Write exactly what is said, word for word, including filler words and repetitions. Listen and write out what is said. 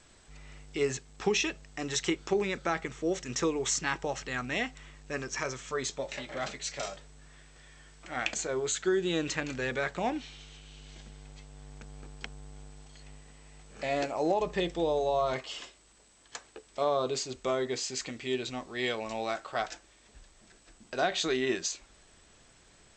is push it and just keep pulling it back and forth until it will snap off down there. Then it has a free spot for your graphics card. Alright, so we'll screw the antenna there back on. And a lot of people are like, oh, this is bogus, this computer's not real and all that crap. It actually is.